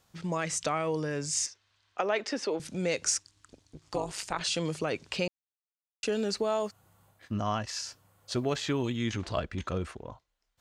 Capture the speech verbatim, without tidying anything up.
My style is, I like to sort of mix goth fashion with like king fashion as well. Nice. So what's your usual type you go for?